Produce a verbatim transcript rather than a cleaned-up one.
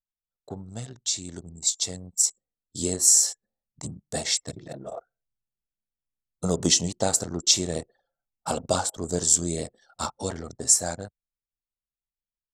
commerci luminiscenți ies din peșterile lor. În obișnuita strălucire albastru verzuie a orelor de seară,